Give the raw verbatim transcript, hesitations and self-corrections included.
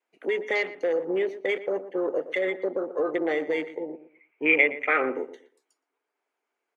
We sent the newspaper to a charitable organization he had founded.